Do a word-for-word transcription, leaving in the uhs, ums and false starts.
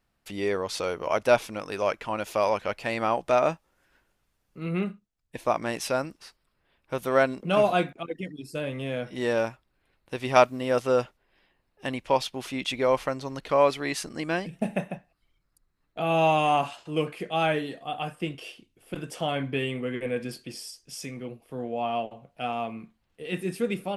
year or so, but I definitely like kind of felt like I came out better, Mm-hmm. if that makes sense. Have there any, No, have, I I get what you're saying. Yeah. yeah, have you had any other any possible future girlfriends on the cars recently, mate? Ah, look, I I I think for the time being we're gonna just be s- single for a while. Um, it, it's really fun